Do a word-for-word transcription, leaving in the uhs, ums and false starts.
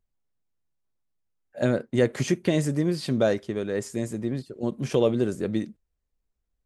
Evet ya, küçükken izlediğimiz için belki, böyle eskiden izlediğimiz için unutmuş olabiliriz ya. Bir